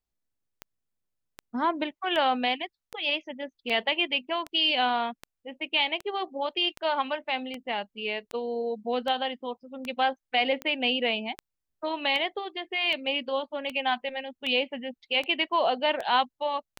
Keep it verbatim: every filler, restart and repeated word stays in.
हाँ बिल्कुल, अ, मैंने तो यही सजेस्ट किया था कि देखो कि अ, जैसे क्या है ना कि वो बहुत ही एक हम्बल फैमिली से आती है, तो बहुत ज्यादा रिसोर्सेस उनके पास पहले से ही नहीं रहे हैं। तो मैंने तो जैसे मेरी दोस्त होने के नाते मैंने उसको यही सजेस्ट किया कि देखो, अगर आप